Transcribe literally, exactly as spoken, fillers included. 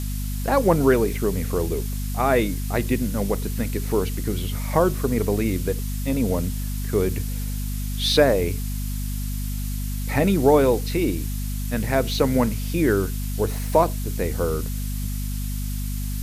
That one really threw me for a loop. I, I didn't know what to think at first because it was hard for me to believe that anyone could say pennyroyal tea and have someone hear or thought that they heard